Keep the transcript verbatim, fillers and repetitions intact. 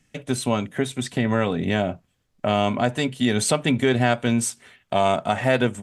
like this one. Christmas came early. Yeah. Um, I think, you know, something good happens uh, ahead of